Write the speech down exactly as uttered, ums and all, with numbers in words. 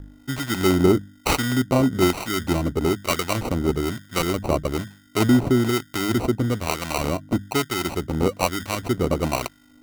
ഇത് ജില്ലയിലെ സില്ലിപ്പാൽ ദേശീയോദ്യാനത്തിലെ കടുവാ സങ്കേതവും വെള്ളച്ചാട്ടവും ഒഡീഷയിലെ ടൂറിസത്തിന്റെ ഭാഗമായ ഇക്കോ ടൂറിസത്തിന്റെ അവിഭാജ്യ ഘടകമാണ്.